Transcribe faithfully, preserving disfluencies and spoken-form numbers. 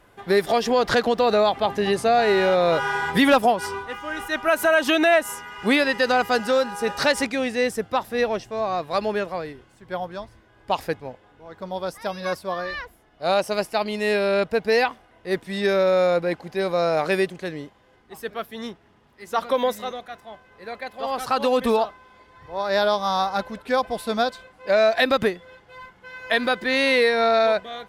Mais franchement, très content d'avoir partagé ça et euh, vive la France! Il faut laisser place à la jeunesse! Oui, on était dans la fan zone, c'est très sécurisé, c'est parfait, Rochefort a vraiment bien travaillé. Super ambiance? Parfaitement. Bon, et comment va se terminer la soirée? euh, Ça va se terminer euh, pépère, et puis euh, bah, écoutez, on va rêver toute la nuit. Et c'est pas fini, et ça recommencera fini. dans quatre ans. Et dans quatre ans, dans on sera de retour. Bon, et alors, un, un coup de cœur pour ce match? euh, Mbappé. Mbappé et... Euh, Pogba,